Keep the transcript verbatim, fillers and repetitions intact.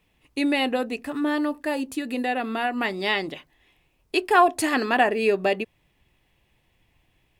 Imedo dhi kamano ka itiyo gi ndara mar manyanja. Ikawo tan mar ariyo badi